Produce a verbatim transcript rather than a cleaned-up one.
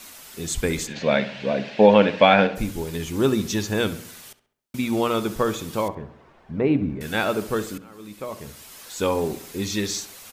in spaces like like four hundred, five hundred people, and it's really just him, maybe one other person talking, maybe, and that other person not really talking. So it's just